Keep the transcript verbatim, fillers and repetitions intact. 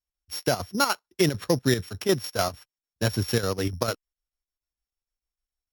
stuff. Not inappropriate for kids stuff necessarily, but